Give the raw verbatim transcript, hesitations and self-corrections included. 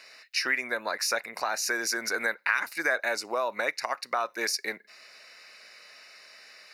treating them like second-class citizens. And then after that as well, Meg talked about this in